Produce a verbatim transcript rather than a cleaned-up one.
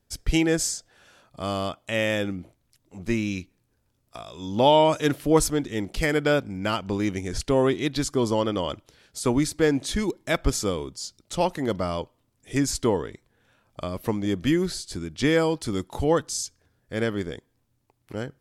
penis, uh, and the uh, law enforcement in Canada not believing his story. It just goes on and on. So we spend two episodes talking about his story, uh, from the abuse to the jail to the courts and everything, right?